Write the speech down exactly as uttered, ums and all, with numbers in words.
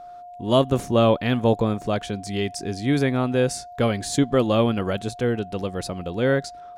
Love the flow and vocal inflections Yates is using on this, going super low in the register to deliver some of the lyrics,